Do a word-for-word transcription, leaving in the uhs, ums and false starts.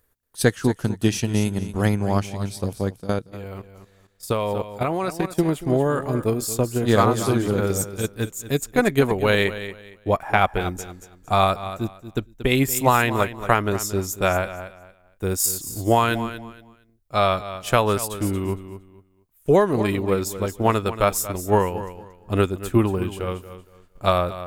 sexual conditioning and brainwashing and stuff like that. Yeah. So I don't want to say too much more on those subjects, yeah, honestly, because it, it's it's going to give away what happens. Uh, the, the baseline like premise is that this one uh, cellist who formerly was like one of the best in the world under the tutelage of uh,